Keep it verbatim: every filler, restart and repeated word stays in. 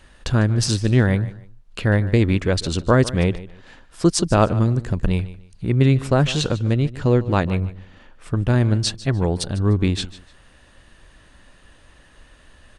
Time Missus Veneering, carrying baby dressed as a bridesmaid, flits about among the company, emitting flashes of many-colored lightning from diamonds, emeralds, and rubies.